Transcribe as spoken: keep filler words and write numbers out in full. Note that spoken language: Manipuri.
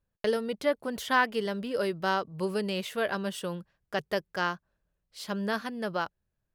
ꯀꯤꯂꯣꯃꯤꯇꯔ ꯀꯨꯟꯊ꯭ꯔꯥꯒꯤ ꯂꯝꯕꯤ ꯑꯣꯏꯕ ꯚꯨꯕꯅꯦꯁ꯭ꯋꯔ ꯑꯃꯁꯨꯡ ꯀꯠꯇꯛꯀ ꯁꯝꯅꯍꯟꯅꯕ